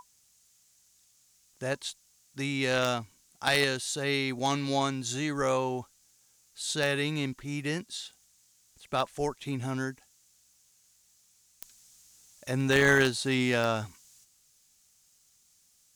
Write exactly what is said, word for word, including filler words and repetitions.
That's the uh, I S A one ten setting impedance. It's about fourteen hundred. And there is the uh,